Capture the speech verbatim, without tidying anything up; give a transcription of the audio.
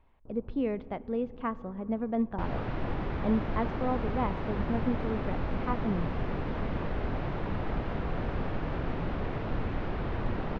It appeared that Blaise Castle had never been thought of, and as for all the rest, there was nothing to regret but happiness.